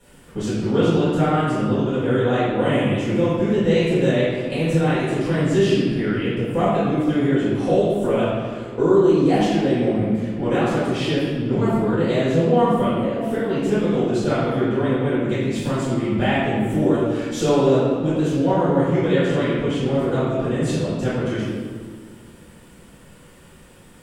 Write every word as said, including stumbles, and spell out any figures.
with some drizzle at times and a little bit of very light rain. As we go through the day today and tonight, it's a transition period. The front that moved through here is a cold front. Early yesterday morning, we'll now start to shift northward as a warm front. Yeah, fairly typical this time of year during the winter to get these fronts moving back and forth. So uh, with this warmer, more humid air starting to push northward up the peninsula, temperatures